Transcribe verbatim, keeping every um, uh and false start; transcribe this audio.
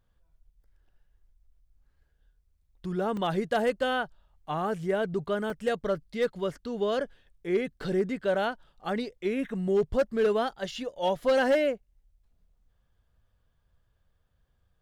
तुला माहीत आहे का, आज या दुकानातल्या प्रत्येक वस्तूवर एक खरेदी करा आणि एक मोफत मिळवा अशी ऑफर आहे?